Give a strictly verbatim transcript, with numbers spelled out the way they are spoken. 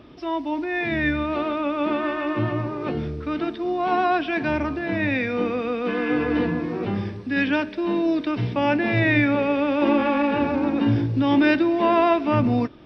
Que de toi j'ai gardé déjà toute fanée dans mes doigts va mourir.